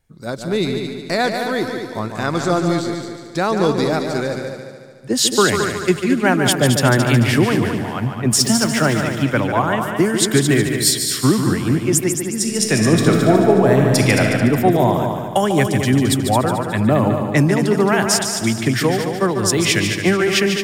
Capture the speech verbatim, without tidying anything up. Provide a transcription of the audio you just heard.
That's me, ad-free on Amazon Music. Download the app today. This spring, if you'd rather spend time enjoying your lawn instead of trying to keep it alive, there's good news. TruGreen is the easiest and most affordable way to get a beautiful lawn. All you have to do is water and mow, and they'll do the rest. Weed control, fertilization, aeration,